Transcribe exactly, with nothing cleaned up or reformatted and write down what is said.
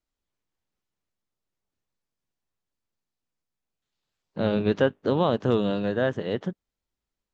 Ờ, người ta đúng rồi, thường là người ta sẽ thích